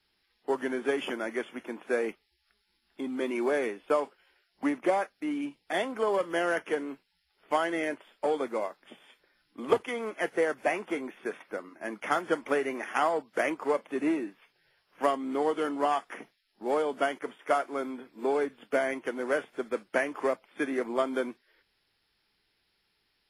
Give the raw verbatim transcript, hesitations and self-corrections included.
organization, I guess we can say, in many ways. So we've got the Anglo-American finance oligarchs looking at their banking system and contemplating how bankrupt it is, from Northern Rock, Royal Bank of Scotland, Lloyds Bank, and the rest of the bankrupt City of London.